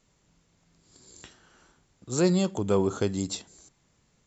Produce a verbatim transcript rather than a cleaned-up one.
the некуда выходить